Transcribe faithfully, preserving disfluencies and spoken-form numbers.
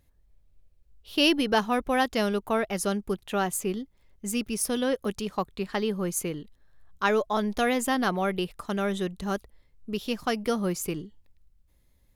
সেই বিবাহৰ পৰা তেওঁলোকৰ এজন পুত্ৰ আছিল যি পিছলৈ অতি শক্তিশালী হৈছিল আৰু অন্তৰেজা নামৰ দেশখনৰ যুদ্ধত বিশেষজ্ঞ হৈছিল।